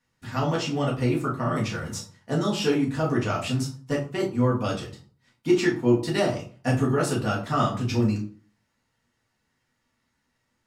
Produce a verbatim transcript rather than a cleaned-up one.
how much you want to pay for car insurance, and they'll show you coverage options that fit your budget. Get your quote today at Progressive dot com to join the